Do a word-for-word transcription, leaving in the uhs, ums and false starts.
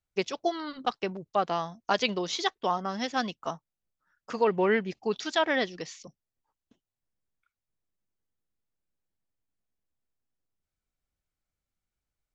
이게 조금밖에 못 받아. 아직 너 시작도 안 한 회사니까. 그걸 뭘 믿고 투자를 해주겠어.